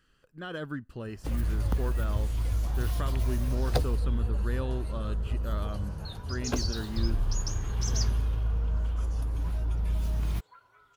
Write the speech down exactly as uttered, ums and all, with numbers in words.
Not every place uses Horvel. There's probably more so some of the rail uh, um, brandies that are used.